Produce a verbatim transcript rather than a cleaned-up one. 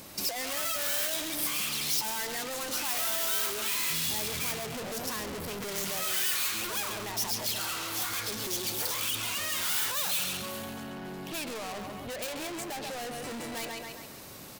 Our number one priority, and I just want to take this time to thank everybody for making that happen. Thank you. K-Dual, your alien specialist since nineteen